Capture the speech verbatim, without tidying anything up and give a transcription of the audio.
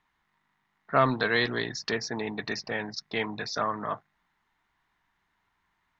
From the railway station in the distance came the sound of